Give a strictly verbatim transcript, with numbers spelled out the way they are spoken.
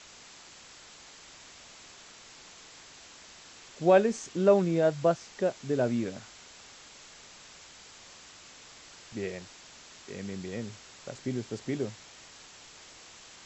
¿Cuál es la unidad básica de la vida? Bien, bien, bien, bien. Estás pilo, estás pilo.